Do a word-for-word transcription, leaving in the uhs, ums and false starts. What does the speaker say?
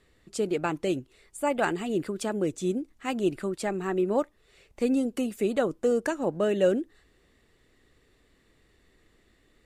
trên địa bàn tỉnh giai đoạn hai nghìn không trăm mười chín đến hai nghìn không trăm hai mươi mốt. Thế nhưng kinh phí đầu tư các hồ bơi lớn